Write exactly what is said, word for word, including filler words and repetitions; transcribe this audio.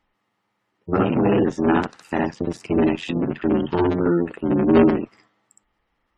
Lightweight is not the fastest connection between Hamburg and Munich.